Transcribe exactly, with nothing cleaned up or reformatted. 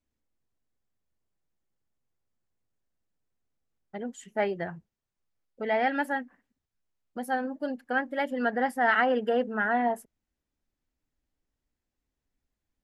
ملوش فايدة. والعيال مثلا، مثلا ممكن كمان تلاقي في المدرسة عيل جايب معاه